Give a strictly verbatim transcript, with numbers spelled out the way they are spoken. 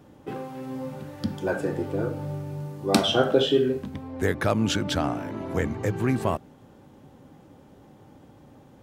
לצאת איתה, ועכשיו תשאיר לי. There comes a time when every father